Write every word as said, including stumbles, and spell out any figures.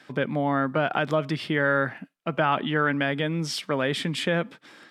a bit more, but I'd love to hear about your and Megan's relationship.